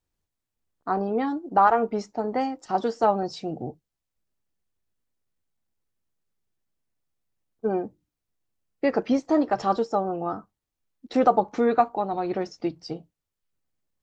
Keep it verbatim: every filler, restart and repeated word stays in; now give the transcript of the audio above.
아니면 나랑 비슷한데 자주 싸우는 친구. 응. 그러니까 비슷하니까 자주 싸우는 거야. 둘 다 막 불 같거나 막 이럴 수도 있지.